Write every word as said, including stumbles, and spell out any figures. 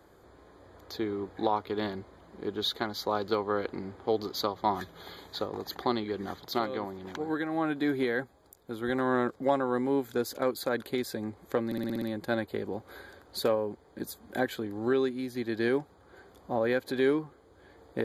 to lock it in. It just kind of slides over it and holds itself on. So that's plenty good enough. It's not so going anywhere. What we're going to want to do here is we're going to want to remove this outside casing from the, the antenna cable. So it's actually really easy to do. All you have to do